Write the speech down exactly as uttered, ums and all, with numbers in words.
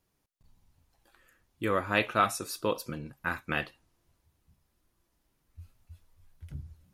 You're a high class of sportsman, Ahmed.